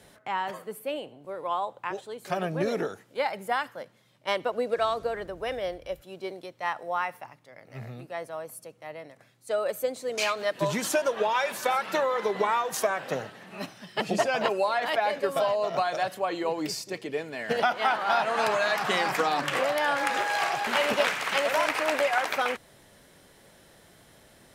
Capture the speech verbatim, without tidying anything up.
as the same. We're all actually well, kind of neuter. Yeah, exactly. And but we would all go to the women if you didn't get that Y factor in there. Mm-hmm. You guys always stick that in there. So essentially, male nipples. Did you say the Y factor or the wow factor? She said the Y factor followed by that's why you always stick it in there. Yeah, well, I don't know where that came from. You know, and, and essentially they are functional.